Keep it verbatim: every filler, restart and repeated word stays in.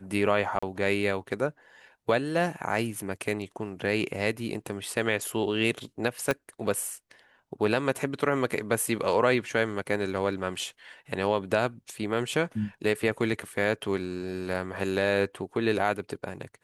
دي رايحة وجاية وكده، ولا عايز مكان يكون رايق هادي انت مش سامع صوت غير نفسك وبس، ولما تحب تروح المكان بس يبقى قريب شوية من المكان اللي هو الممشى. يعني هو بدهب في ممشى اللي هي فيها كل الكافيهات والمحلات وكل القعدة بتبقى هناك.